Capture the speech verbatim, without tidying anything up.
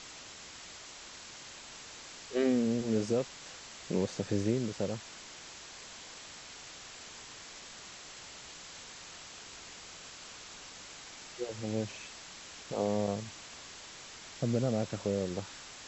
امم بالظبط. مستفزين بصراحة. مش اه ربنا معاك يا اخويا والله.